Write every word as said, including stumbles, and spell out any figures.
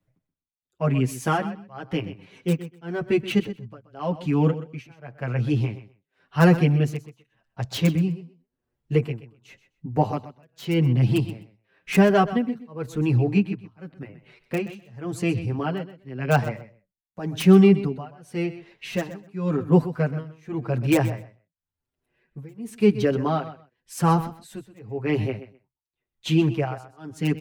और ये सारी बातें एक अनपेक्षित बदलाव की ओर इशारा कर रही हैं। हालांकि इनमें से कुछ अच्छे भी हैं, लेकिन कुछ बहुत अच्छे नहीं हैं। शायद आपने भी खबर सुनी होगी कि भारत में कई शहरों से हिमालय दिखने लगा है। पंछियों ने दोबारा से शहरों की ओर रुख करना शुरू कर दिया है। वेनिस के जलमार्ग साफ सुथरे हो गए हैं। चीन के आसमान से